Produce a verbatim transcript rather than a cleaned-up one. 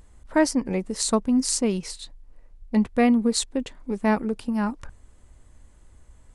Presently the sobbing ceased, and Ben whispered without looking up,